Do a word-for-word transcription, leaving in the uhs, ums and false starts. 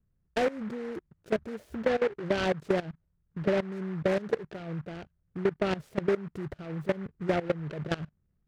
ꯑꯩꯒꯤ Chhattisgarh Rajya Gramin bank account ꯂꯨꯄꯥ seventy thousand ꯌꯥꯎꯔꯝꯒꯗ꯭ꯔꯥ?